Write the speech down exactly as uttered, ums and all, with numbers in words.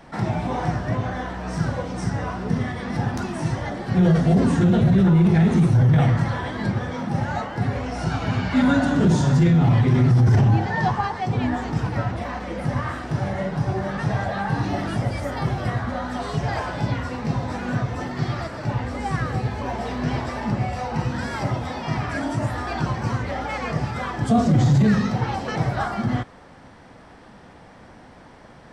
这个同群的朋友，您赶紧投票。一分钟的时间啊，给您投票。抓紧时间。